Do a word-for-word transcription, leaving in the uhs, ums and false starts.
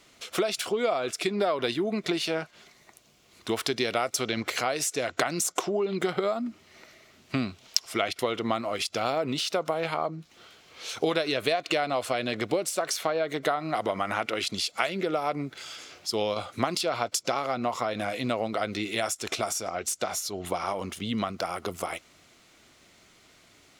Vielleicht früher als Kinder oder Jugendliche. Durftet ihr da zu dem Kreis der ganz Coolen gehören? Hm, vielleicht wollte man euch da nicht dabei haben. Oder ihr wärt gerne auf eine Geburtstagsfeier gegangen, aber man hat euch nicht eingeladen. So mancher hat daran noch eine Erinnerung an die erste Klasse, als das so war und wie man da geweint.